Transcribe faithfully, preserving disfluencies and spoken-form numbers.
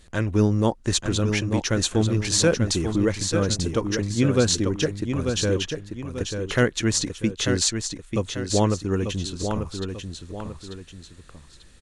And will not this presumption be transformed into certainty if we recognize in the doctrine universally rejected by the Church the characteristic features of one of the religions of the past?